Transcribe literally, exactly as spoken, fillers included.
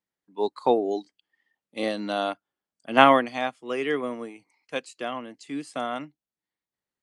cold. And uh, an hour and a half later, when we touched down in Tucson,